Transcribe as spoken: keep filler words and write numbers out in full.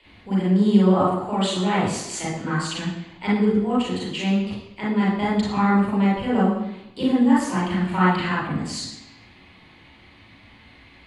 "With a meal, of course, rice," said master, "and with water to drink, and my bent arm for my pillow, even thus I can find happiness."